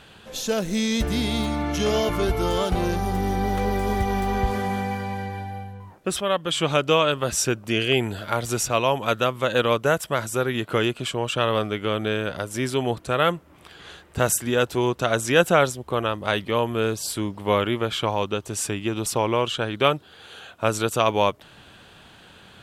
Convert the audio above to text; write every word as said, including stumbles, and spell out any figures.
شهیدی جاودانه. بسپارم به شهداء و صدیقین. عرض سلام، ادب و ارادت محضر یکایک شما شنوندگان عزیز و محترم. تسلیت و تعزیت عرض میکنم ایام سوگواری و شهادت سید و سالار شهیدان حضرت ابا